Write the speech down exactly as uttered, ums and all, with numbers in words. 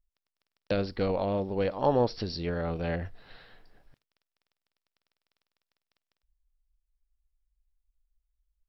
does go all the way almost to zero there.